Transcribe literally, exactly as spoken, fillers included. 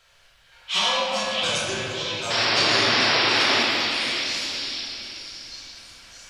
How much does the